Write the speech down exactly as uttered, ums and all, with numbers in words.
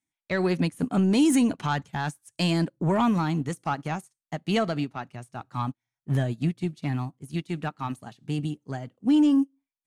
Airwave makes some amazing podcasts, and we're online, this podcast, at b l w podcast dot com. The YouTube channel is youtube dot com slash baby led weaning.